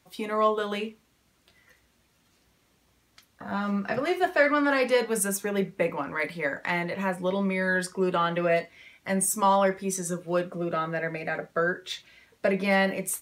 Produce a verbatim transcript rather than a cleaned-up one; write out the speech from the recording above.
Funeral Lily. Um, I believe the third one that I did was this really big one right here, and it has little mirrors glued onto it and smaller pieces of wood glued on that are made out of birch. But again, it's